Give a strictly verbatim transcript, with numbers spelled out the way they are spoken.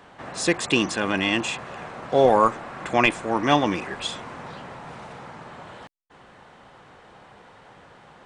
sixteenths of an inch, or twenty-four millimeters.